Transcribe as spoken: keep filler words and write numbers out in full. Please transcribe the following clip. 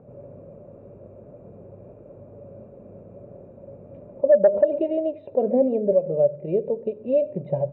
હવે દખલગીરીની સ્પર્ધાની અંદર આપણે વાત કરીએ તો કે એક જાત